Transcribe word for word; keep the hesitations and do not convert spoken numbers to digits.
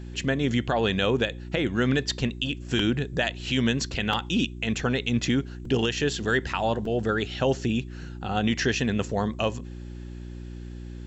which many of you probably know that, hey, ruminants can eat food that humans cannot eat and turn it into delicious, very palatable, very healthy uh, nutrition in the form of